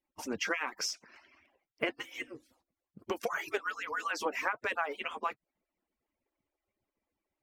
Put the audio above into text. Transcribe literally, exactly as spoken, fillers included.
off the tracks. And then before I even really realized what happened, I, you know, I'm like,